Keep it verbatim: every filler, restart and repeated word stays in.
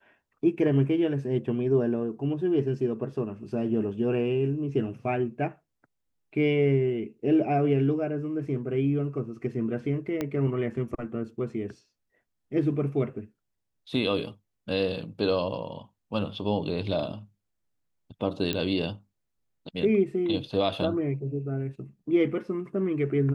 Y créeme que yo les he hecho mi duelo como si hubiesen sido personas. O sea, yo los lloré, me hicieron falta. Que él, había lugares donde siempre iban, cosas que siempre hacían que, que a uno le hacen falta después y es es súper fuerte. Sí, obvio. Eh, pero bueno, supongo que es la es parte de la vida también, Sí, que sí, se vayan. también hay que aceptar eso. Y hay personas también que piensan